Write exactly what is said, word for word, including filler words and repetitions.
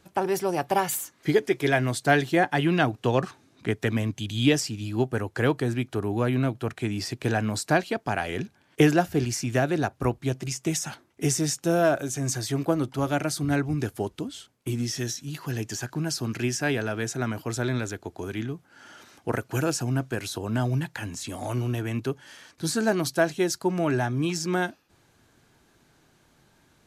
tal vez lo de atrás. Fíjate que la nostalgia, hay un autor que te mentiría si digo, pero creo que es Víctor Hugo, hay un autor que dice que la nostalgia para él es la felicidad de la propia tristeza. Es esta sensación cuando tú agarras un álbum de fotos y dices, híjole, y te saca una sonrisa y a la vez a lo mejor salen las de cocodrilo. O recuerdas a una persona, una canción, un evento. Entonces la nostalgia es como la misma